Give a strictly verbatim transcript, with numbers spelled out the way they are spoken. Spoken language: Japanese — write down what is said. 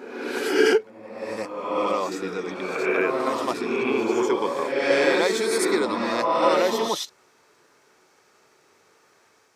わせていただきました。ありがとうございます。面白かった。えー、来週ですけれどもね、まあ、来週も